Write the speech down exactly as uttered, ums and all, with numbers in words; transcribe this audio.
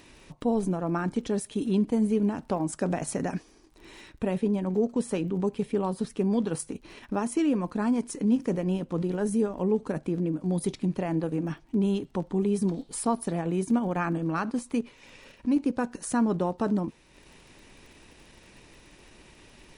pozno-romantičarski intenzivna tonska beseda. Prefinjenog ukusa i duboke filozofske mudrosti, Vasilij Mokranjac nikada nije podilazio lukrativnim muzičkim trendovima, ni populizmu socrealizma u ranoj mladosti, niti pak samodopadnom